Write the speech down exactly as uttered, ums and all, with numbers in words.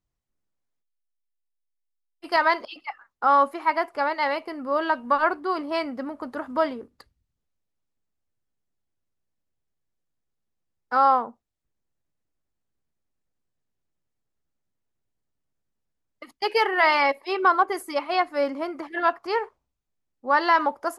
في كمان ايه ك- اه في حاجات كمان اماكن بيقولك برضو الهند ممكن تروح بوليوود. اه. تفتكر آه، في مناطق سياحية في الهند حلوة كتير ولا مقتصر